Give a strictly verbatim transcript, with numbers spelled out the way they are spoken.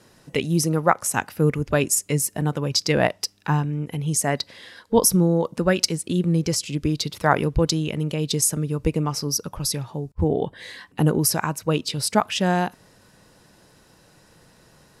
that using a rucksack filled with weights is another way to do it. Um, and he said, what's more, the weight is evenly distributed throughout your body and engages some of your bigger muscles across your whole core. And it also adds weight to your structure.